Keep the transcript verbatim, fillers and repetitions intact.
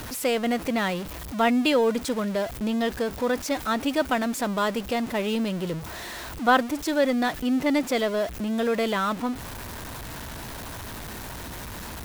സേവനത്തിനായി വണ്ടി ഓടിച്ചുകൊണ്ട് നിങ്ങൾക്ക് കുറച്ച് അധിക പണം സമ്പാദിക്കാൻ കഴിയുമെങ്കിലും വർദ്ധിച്ചുവരുന്ന ഇന്ധനച്ചെലവ് നിങ്ങളുടെ ലാഭം